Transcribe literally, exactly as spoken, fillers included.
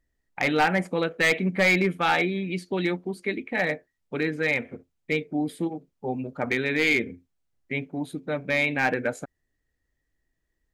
Aí lá na escola técnica ele vai escolher o curso que ele quer. Por exemplo, tem curso como cabeleireiro, tem curso também na área da